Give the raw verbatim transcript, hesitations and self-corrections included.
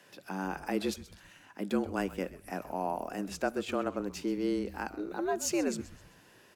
Uh, I just, I don't like it at all. And the stuff that's showing up on the T V, I, I'm not seeing as